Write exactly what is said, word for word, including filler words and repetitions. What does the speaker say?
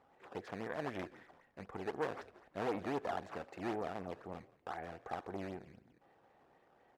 take some of your energy and put it at risk. And what you do with that is up to you. I don't know if you want to buy a property and